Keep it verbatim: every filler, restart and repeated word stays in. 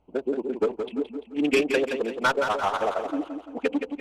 Ninguém ganha nada. Porque